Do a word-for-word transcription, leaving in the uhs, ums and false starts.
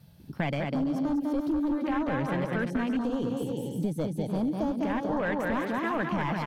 Credit and use fifteen hundred dollars in the first ninety days. Visit zenfed dot org slash powercash